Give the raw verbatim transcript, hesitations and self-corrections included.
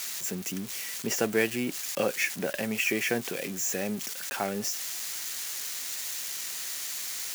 uncertainty, Mister Bradley urged the administration to exempt current